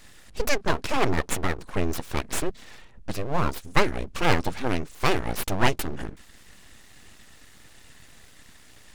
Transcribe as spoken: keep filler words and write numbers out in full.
He did not care much about the Queen's affection, but he was very proud of having fairies to wait on him.